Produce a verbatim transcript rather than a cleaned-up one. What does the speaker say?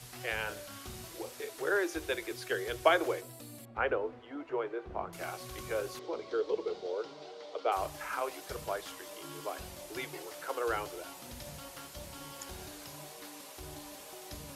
And wh- where is it that it gets scary? And by the way, I know you joined this podcast because you want to hear a little bit more about how you can apply streaking in your life. Believe me, we're coming around to that.